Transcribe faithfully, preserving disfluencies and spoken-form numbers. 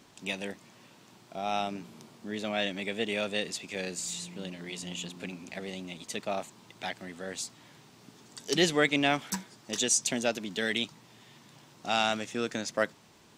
together. Um, the reason why I didn't make a video of it is because there's really no reason. It's just putting everything that you took off back in reverse. It is working now. It just turns out to be dirty. Um, if you look in the spark